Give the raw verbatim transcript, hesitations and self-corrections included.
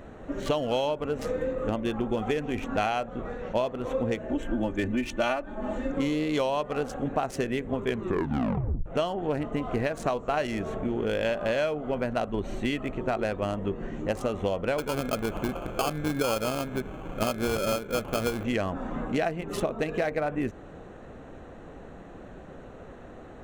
São obras do governo do Estado, obras com recursos do governo do Estado e obras com parceria com o governo federal. Então a gente tem que ressaltar isso, que é, é o governador Cid que está levando essas obras, é o governador Cid que está melhorando essa região. E a gente só tem que agradecer.